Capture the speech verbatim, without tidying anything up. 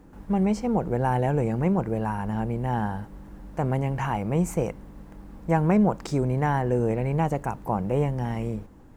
มันไม่ใช่หมดเวลาแล้วหรือยังไม่หมดเวลานะครับนิน่าแต่มันยังถ่ายไม่เสร็จยังไม่หมดคิวนิน่าเลยแล้วนิน่าจะกลับก่อนได้ยังไง